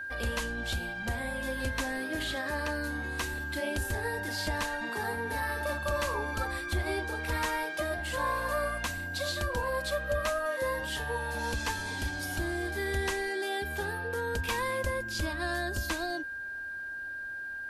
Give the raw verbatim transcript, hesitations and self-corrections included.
引起满眼一片忧伤，褪色的相框打掉过我推不开的窗，只是我却不认出撕裂放不开的枷锁。